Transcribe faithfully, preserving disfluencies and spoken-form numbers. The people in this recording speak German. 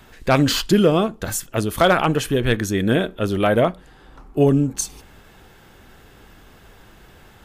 Dann Stiller, das, also Freitagabend das Spiel habe ich ja gesehen, ne? Also leider. Und